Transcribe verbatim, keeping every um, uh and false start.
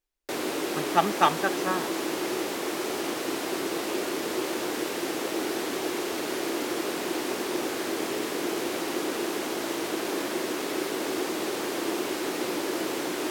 มันซ้ำๆซากๆ